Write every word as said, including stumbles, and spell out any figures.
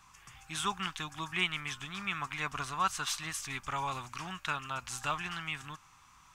Изогнутые углубления между ними могли образоваться вследствие провалов грунта над сдавленными внутрь